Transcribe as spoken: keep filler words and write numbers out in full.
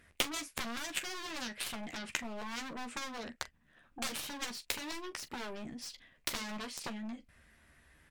It was the natural reaction after long overwork, but she was too inexperienced to understand it.